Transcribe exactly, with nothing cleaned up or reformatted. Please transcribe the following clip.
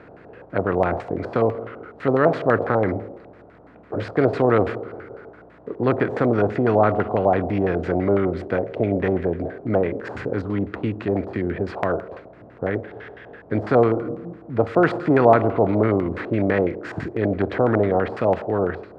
everlasting. So for the rest of our time, we're just going to sort of look at some of the theological ideas and moves that King David makes as we peek into his heart, right? And so the first theological move he makes in determining our self-worth